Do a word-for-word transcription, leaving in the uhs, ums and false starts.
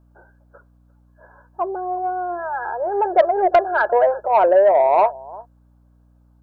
ทำไมวะนี่มันจะไม่มีปัญหาตัวเองก่อนเลยเหรอ